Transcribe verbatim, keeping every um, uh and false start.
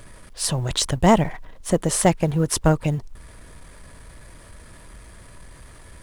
"So much the better," said the second who had spoken.